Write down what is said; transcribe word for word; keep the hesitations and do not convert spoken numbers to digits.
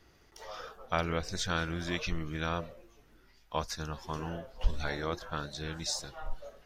البته چند روزیه که می بینم آتنا خانم تو حیاط پنجره نیستن.